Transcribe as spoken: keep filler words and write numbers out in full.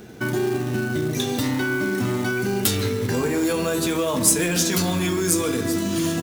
Говорил я в ночевал, срежьте молнии вызвались.